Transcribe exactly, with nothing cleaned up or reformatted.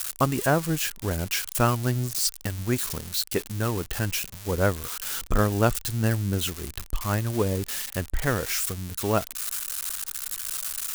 On the average ranch, foundlings and weaklings get no attention whatever, but are left in their misery to pine away and perish from neglect.